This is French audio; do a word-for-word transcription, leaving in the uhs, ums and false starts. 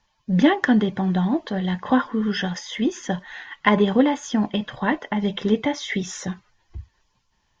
Bien qu'indépendante, la Croix-Rouge suisse a des relations étroites avec l'État suisse.